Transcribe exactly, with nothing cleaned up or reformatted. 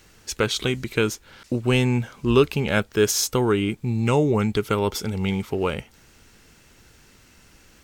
especially because when looking at this story, no one develops in a meaningful way.